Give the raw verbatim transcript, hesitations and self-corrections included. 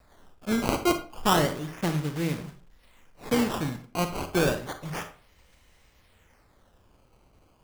and step quietly from the room. Susan observed